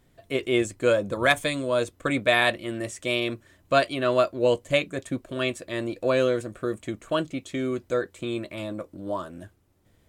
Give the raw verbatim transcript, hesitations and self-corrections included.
it is good. The reffing was pretty bad in this game, but you know what? We'll take the two points, and the Oilers improved to twenty-two, thirteen, and one.